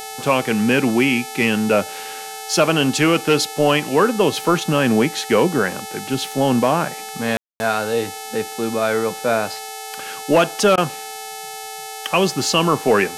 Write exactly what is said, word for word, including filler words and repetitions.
We're talking midweek and uh, seven and two at this point. Where did those first nine weeks go, Grant? They've just flown by. Man, yeah, they, they flew by real fast. What? Uh, how was the summer for you?